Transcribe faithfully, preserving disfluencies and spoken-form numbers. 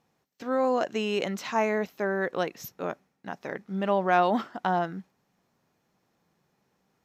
through the entire third, like, or not third, middle row, um,